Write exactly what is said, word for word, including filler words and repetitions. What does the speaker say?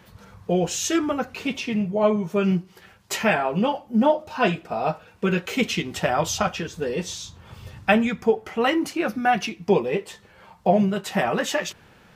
or similar kitchen woven towel, not not paper but a kitchen towel such as this, and you put plenty of Magic Bullet on the towel. Let's actually